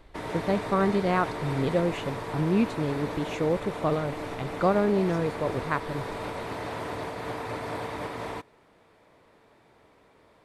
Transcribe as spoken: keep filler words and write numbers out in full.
Should they find it out in mid-ocean, a mutiny would be sure to follow, and God only knows what would happen.